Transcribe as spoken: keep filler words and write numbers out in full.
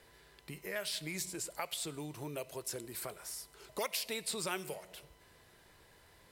die er schließt, ist absolut hundertprozentig Verlass. Gott steht zu seinem Wort.